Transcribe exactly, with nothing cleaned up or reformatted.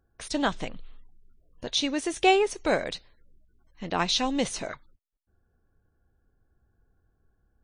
to nothing. But she was as gay as a bird, and I shall miss her."